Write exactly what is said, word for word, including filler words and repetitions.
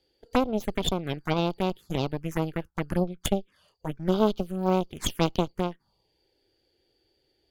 Természetesen nem találták, hiába bizonygatta Brunche, hogy mehet volt és fekete.